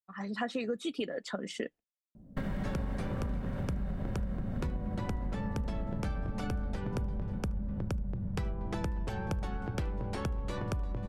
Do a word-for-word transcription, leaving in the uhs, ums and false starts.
还是它是一个具体的城市？